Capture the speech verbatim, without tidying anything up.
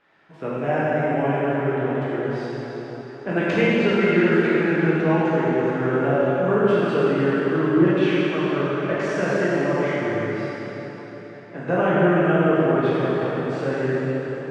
The maddening wine of her adulteries. And the kings of the earth committed adultery with her, and the merchants of the earth grew rich from her excessive luxuries. And then I heard another voice from heaven say,